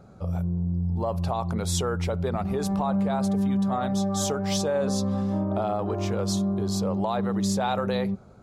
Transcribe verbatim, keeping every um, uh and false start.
I love talking to Search. I've been on his podcast a few times, Search Says, uh, which uh, is uh, live every Saturday.